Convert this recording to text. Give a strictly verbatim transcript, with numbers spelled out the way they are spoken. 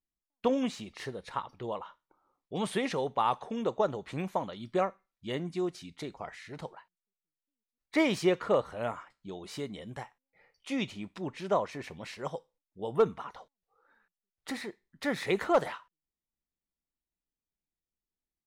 东西吃的差不多了，我们随手把空的罐头瓶放到一边，研究起这块石头来。这些刻痕啊，有些年代，具体不知道是什么时候。我问把头：“这是这是谁刻的呀？”